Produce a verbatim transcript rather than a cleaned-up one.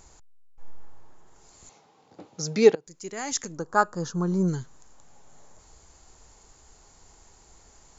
сбер а ты теряешь когда какаешь малина